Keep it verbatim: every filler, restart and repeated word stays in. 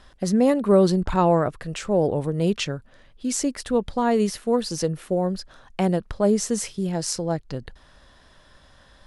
As man grows in power of control over nature, he seeks to apply these forces in forms and at places he has selected.